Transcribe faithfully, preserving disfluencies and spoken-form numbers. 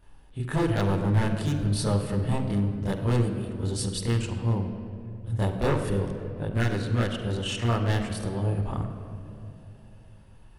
He could, however, not keep himself from hinting that Oileymead was a substantial home, and that Belfield had not as much as a straw mattress to lie upon.